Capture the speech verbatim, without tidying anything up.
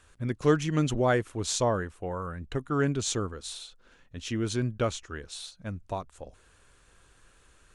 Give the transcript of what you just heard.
And the clergyman's wife was sorry for her and took her into service, and she was industrious and thoughtful.